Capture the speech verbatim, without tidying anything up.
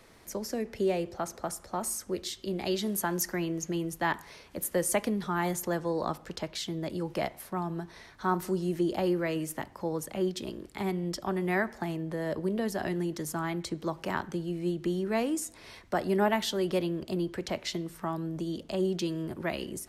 It's also P A plus plus plus, which in Asian sunscreens means that it's the second highest level of protection that you'll get from harmful U V A rays that cause aging. And on an airplane, the windows are only designed to block out the U V B rays, but you're not actually getting any protection from the aging rays.